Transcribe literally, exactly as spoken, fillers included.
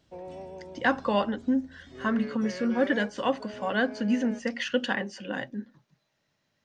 Die Abgeordneten haben die Kommission heute dazu aufgefordert, zu diesem Zweck Schritte einzuleiten.